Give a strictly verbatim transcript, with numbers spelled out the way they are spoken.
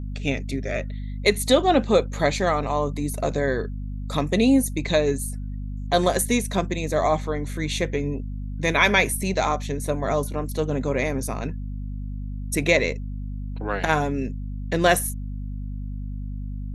can't do that. It's still going to put pressure on all of these other companies, because unless these companies are offering free shipping, then I might see the option somewhere else, but I'm still going to go to Amazon to get it. Right. Um, unless